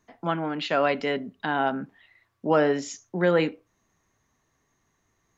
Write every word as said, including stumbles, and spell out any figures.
one woman show I did um, was really